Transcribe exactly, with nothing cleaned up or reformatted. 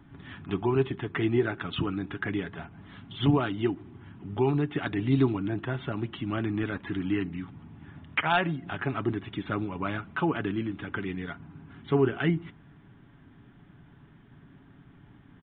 da gwamnati ta kai naira kasuwan nan ta karya ta zuwa yau gwamnati a dalilin wannan ta samu kimanin naira tiriliyan biyu ƙari akan abin da take samu a baya kawai a dalilin ta karya naira saboda ai